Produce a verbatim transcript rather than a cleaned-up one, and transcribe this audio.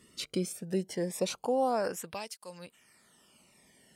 Сидить Сашко з батьком